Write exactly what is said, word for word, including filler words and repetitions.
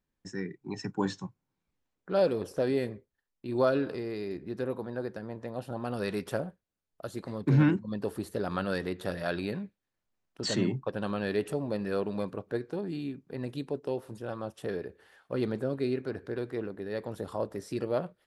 ese, en ese puesto. Claro, está bien. Igual eh, yo te recomiendo que también tengas una mano derecha, así como tú en algún Ujú. momento fuiste la mano derecha de alguien. Tú también Sí, buscas una mano derecha, un vendedor, un buen prospecto y en equipo todo funciona más chévere. Oye, me tengo que ir, pero espero que lo que te haya aconsejado te sirva